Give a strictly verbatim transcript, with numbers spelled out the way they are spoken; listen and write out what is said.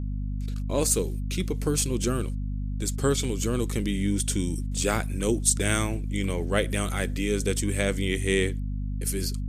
Also, keep a personal journal. This personal journal can be used to jot notes down, you know, write down ideas that you have in your head. If it's